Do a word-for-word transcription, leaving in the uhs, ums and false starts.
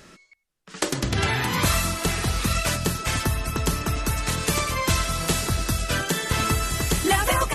La veu